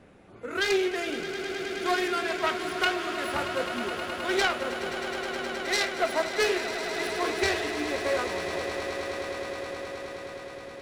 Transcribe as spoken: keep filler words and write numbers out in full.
रही नहीं जो इन्होंने पाकिस्तानियों के साथ रखी है। तो याद रखो, एक दफा फिर इसको जेल के लिए तैयार हो।